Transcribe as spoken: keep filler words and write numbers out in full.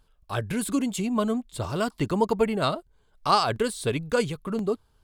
address గురించి మనం చాలా తికమక పడినా, ఆ అడ్రస్ సరిగ్గా ఎక్కడుందో